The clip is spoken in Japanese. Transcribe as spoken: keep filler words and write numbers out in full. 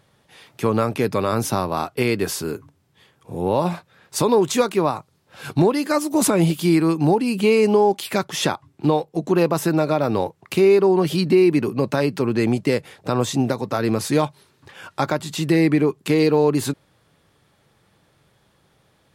今日のアンケートのアンサーは A です。おー、その内訳は森和子さん率いる森芸能企画者の遅ればせながらの敬老の日デービルのタイトルで見て楽しんだことありますよ。赤乳デービル敬老リス